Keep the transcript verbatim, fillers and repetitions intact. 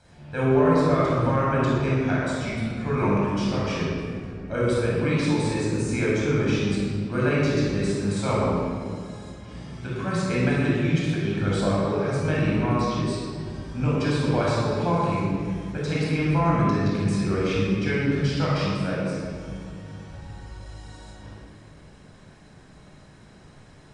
There were worries about environmental impacts due to the prolonged construction, overspent resources and C O two emissions related to this, and so on. The press-in method used for EcoCycle has many advantages, not just for bicycle parking, but takes the environment into consideration during the construction phase.